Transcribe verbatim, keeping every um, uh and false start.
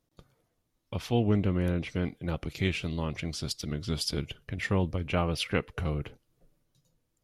A full window management and application launching system existed, controlled by JavaScript code.